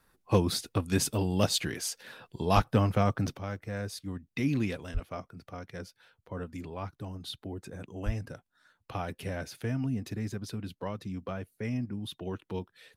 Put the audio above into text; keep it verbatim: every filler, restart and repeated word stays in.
host of this illustrious Locked On Falcons podcast, your daily Atlanta Falcons podcast, part of the Locked On Sports Atlanta podcast family. And today's episode is brought to you by FanDuel Sportsbook,